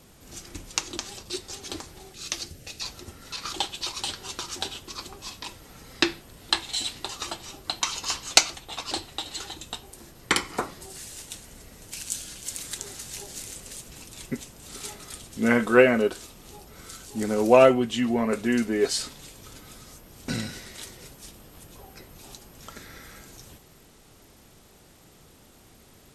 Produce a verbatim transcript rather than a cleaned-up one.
Now granted, you know, why would you want to do this?